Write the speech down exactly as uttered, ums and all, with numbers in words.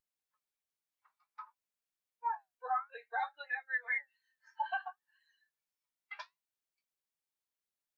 Broccoli, broccoli everywhere.